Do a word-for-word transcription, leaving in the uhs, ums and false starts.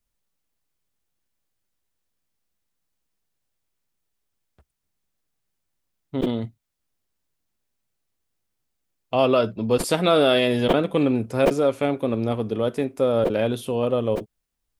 مم. اه لا، بس احنا يعني زمان كنا بنتهزأ، فاهم؟ كنا بناخد. دلوقتي انت العيال الصغيرة لو